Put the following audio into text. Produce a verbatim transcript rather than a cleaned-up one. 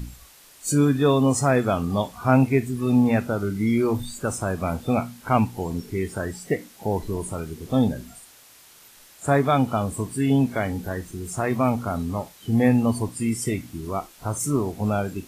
通常の裁判の判決文にあたる理由を付した裁判所が官報に掲載して公表されることになります。裁判官訴追委員会に対する裁判官の罷免の訴追請求は多数行われてき